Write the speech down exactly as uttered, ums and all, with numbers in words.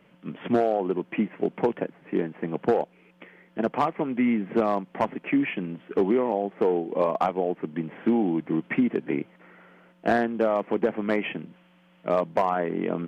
small little peaceful protests here in Singapore. And apart from these um, prosecutions, uh, we are also uh, I've also been sued repeatedly, and uh, for defamation uh, by um,